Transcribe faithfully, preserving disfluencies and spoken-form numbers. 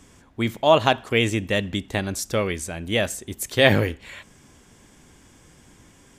We've all had crazy deadbeat tenant stories, and yes, it's scary.